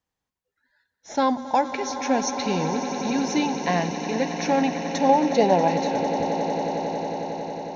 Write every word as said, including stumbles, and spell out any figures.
Some orchestras tune using an electronic tone generator.